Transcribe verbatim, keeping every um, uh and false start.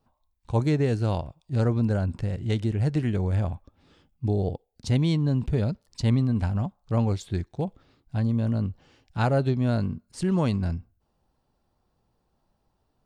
거기에 대해서 여러분들한테 얘기를 해드리려고 해요. 뭐 재미있는 표현, 재미있는 단어 그런 걸 수도 있고 아니면은 알아두면 쓸모있는